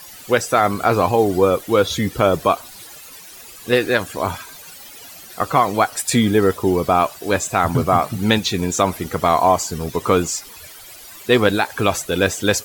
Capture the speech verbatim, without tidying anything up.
West Ham as a whole were, were superb, but they, they, uh, I can't wax too lyrical about West Ham without mentioning something about Arsenal, because they were lackluster. Let's let's